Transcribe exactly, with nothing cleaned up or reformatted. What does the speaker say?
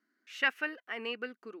Shuffle enable कुरु।